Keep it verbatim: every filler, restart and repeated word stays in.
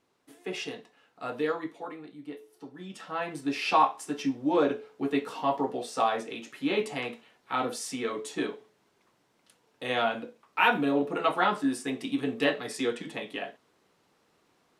efficient. Uh, they're reporting that you get three times the shots that you would with a comparable size H P A tank out of C O two. And I haven't been able to put enough rounds through this thing to even dent my C O two tank yet.